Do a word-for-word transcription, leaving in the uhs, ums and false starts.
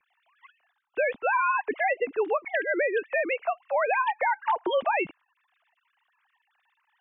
What character made this make up for that? I got a couple of ice.